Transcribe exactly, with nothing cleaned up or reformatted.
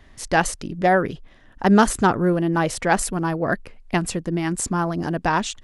"It's dusty, very. I must not ruin a nice dress when I work," answered the man, smiling unabashed.